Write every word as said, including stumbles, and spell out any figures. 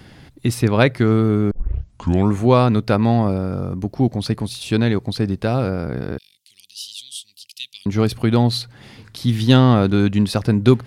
Et c'est vrai que, que l'on le voit notamment euh, beaucoup au Conseil constitutionnel et au Conseil d'État, euh, que leurs décisions sont dictées par une jurisprudence qui vient de, d'une certaine doctrine